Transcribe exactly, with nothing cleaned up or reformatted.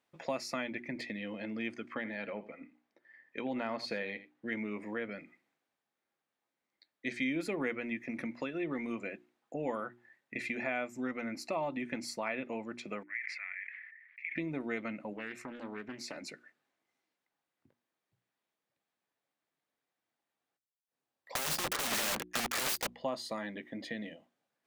plus sign to continue and leave the printhead open. It will now say Remove Ribbon. If you use a ribbon, you can completely remove it, or if you have ribbon installed, you can slide it over to the right side, keeping the ribbon away from the ribbon sensor. Close the printhead and press the plus sign to continue.